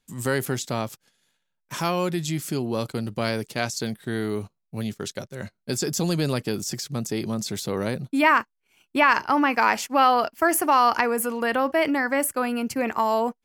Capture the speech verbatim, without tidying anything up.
very first off, how did you feel welcomed by the cast and crew when you first got there? It's it's only been like a six months, eight months or so, right? Yeah. Yeah. Oh my gosh. Well, first of all, I was a little bit nervous going into an all